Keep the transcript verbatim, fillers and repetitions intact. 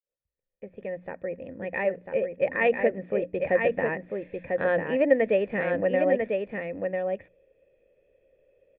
is he going to stop breathing? Like I, it, it, I couldn't sleep because I, of I that. Couldn't sleep because um, of that. Even in the daytime um, when they're like, in the daytime when they're like.